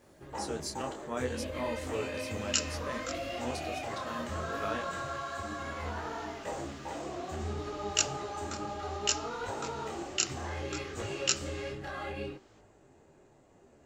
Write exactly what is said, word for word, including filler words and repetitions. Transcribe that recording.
so it's not quite as powerful as you might expect. Most of the time I rely on